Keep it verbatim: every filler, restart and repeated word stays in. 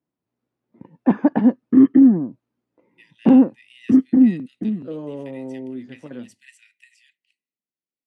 Oh, y se fueron.